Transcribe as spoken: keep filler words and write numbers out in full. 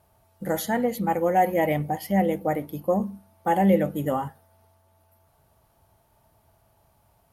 Rosales margolariaren pasealekuarekiko paraleloki doa.